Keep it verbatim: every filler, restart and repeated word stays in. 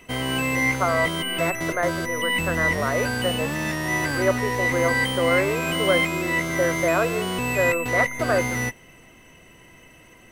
It's called Maximizing Your Return on Life, and it's real people, real stories who have used their values to maximize